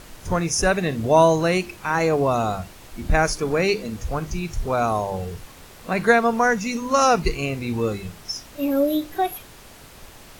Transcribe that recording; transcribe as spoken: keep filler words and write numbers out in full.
twenty-seven in Wall Lake, Iowa. He passed away in twenty twelve. My Grandma Margie loved Andy Williams. Here we go.